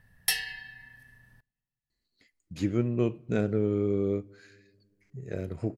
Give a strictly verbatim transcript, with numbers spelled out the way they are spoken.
自分の、あの、あの北